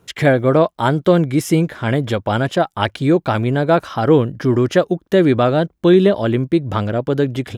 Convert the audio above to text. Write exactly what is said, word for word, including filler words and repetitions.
खेळगडो आंतोन गीसिंक हाणें जपानाच्या आकियो कामिनागाक हारोवन जुडोच्या उक्त्या विभागांत पयलें ऑलिंपिक भांगरा पदक जिखलें.